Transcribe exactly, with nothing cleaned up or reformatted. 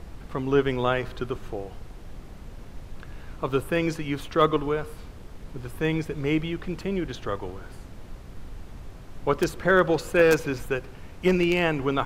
from living life to the full. Of the things that you've struggled with, with the things that maybe you continue to struggle with. What this parable says is that in the end, when the